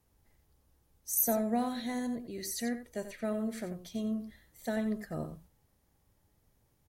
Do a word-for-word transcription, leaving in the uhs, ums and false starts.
Saurohan usurped the throne from King Theinko.